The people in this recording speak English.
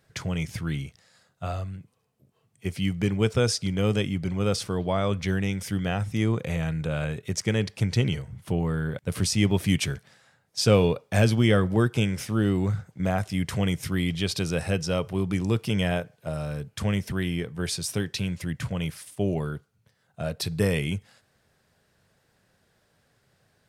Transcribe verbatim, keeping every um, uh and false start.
twenty-three. Um, if you've been with us, you know that you've been with us for a while, journeying through Matthew, and uh, it's going to continue for the foreseeable future. So as we are working through Matthew twenty-three, just as a heads up, we'll be looking at uh, twenty-three verses thirteen through twenty-four uh, today.